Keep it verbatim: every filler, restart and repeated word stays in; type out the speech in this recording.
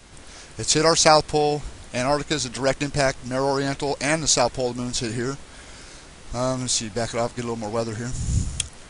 It's hit our south pole. Antarctica is a direct impact. Mare Oriental and the south pole of the moon's hit here. Um, let's see, back it off, get a little more weather here.